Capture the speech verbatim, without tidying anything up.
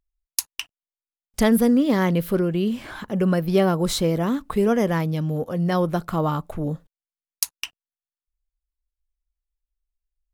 Tanzania nĩ bũrũri andũ mathiaga gũcera kwĩrorera nyamũ na ũthaka wakuo.